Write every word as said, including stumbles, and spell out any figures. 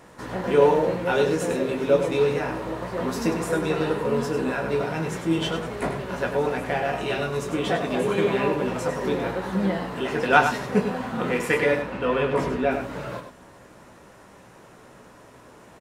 Yo a veces en mi blog digo ya, ustedes que están viéndolo por un celular, digo, hagan screenshot, o sea, pongo una cara y hagan un screenshot y dibujen algo, me lo pasan por Twitter. Y la gente lo hace, porque sé que lo ve por celular.